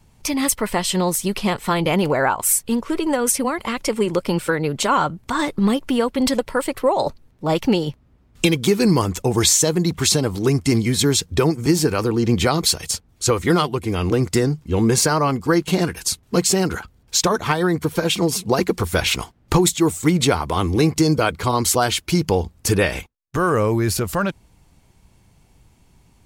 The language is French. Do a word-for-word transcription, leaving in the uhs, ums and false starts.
Tin has professionals you can't find anywhere else, including those who aren't actively looking for a new job, but might be open to the perfect role, like me. In a given month, over seventy percent of LinkedIn users don't visit other leading job sites. So if you're not looking on LinkedIn, you'll miss out on great candidates, like Sandra. Start hiring professionals like a professional. Post your free job on linkedin dot com slash people today. Burrow is a furniture...